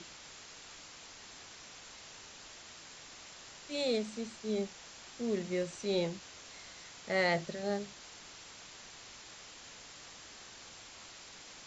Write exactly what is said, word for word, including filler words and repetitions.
Sì, sì, sì, Fulvio, sì. Eh, tra